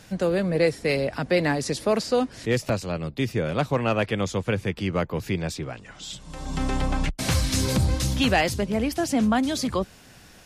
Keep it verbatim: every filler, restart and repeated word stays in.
Merece a pena ese esfuerzo. Esta es la noticia de la jornada que nos ofrece Kiva Cocinas y Baños. Kiva, especialistas en baños y cocinas.